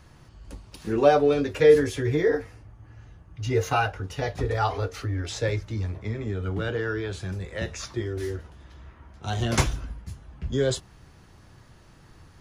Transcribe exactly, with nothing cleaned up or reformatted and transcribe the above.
Your level indicators are here. G F I protected outlet for your safety in any of the wet areas and the exterior. I have U S B